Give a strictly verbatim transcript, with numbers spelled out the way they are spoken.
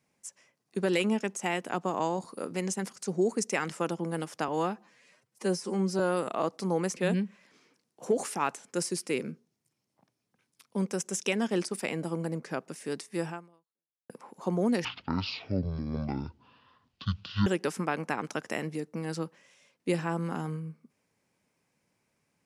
über längere Zeit, aber auch, wenn es einfach zu hoch ist, die Anforderungen auf Dauer, dass unser autonomes mhm. hochfahrt, das System. Und dass das generell zu Veränderungen im Körper führt. Wir haben Hormone, Stresshormone, die direkt auf den Magen-Darm-Trakt einwirken. Also wir haben ähm,